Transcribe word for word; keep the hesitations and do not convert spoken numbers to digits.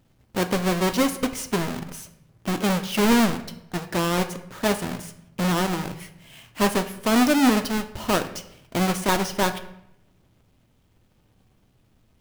but the religious experience, the enjoyment of God's presence in our life, has a fundamental part in the satisfaction